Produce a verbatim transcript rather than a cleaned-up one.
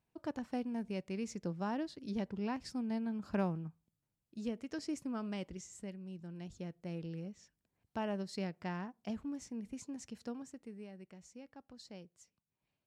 καταφέρει να διατηρήσει το βάρος για τουλάχιστον έναν χρόνο. Γιατί το σύστημα μέτρησης θερμίδων έχει ατέλειες? Παραδοσιακά έχουμε συνηθίσει να σκεφτόμαστε τη διαδικασία κάπως έτσι.